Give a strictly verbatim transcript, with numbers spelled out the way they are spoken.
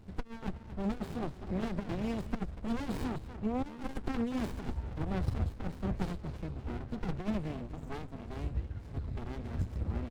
o nosso evangelista, o nosso maratonista, o nosso pastor que já está sendo. Tudo bem, velho? Tudo bem, tudo bem. Recuperando essa semana.